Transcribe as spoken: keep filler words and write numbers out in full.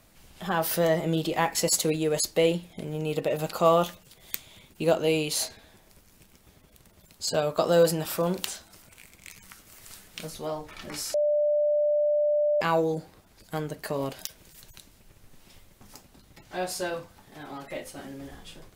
have uh, immediate access to a U S B, and you need a bit of a cord. You got these, so I've got those in the front, as well as owl and the cord. I also, oh, I'll get to that in a minute actually.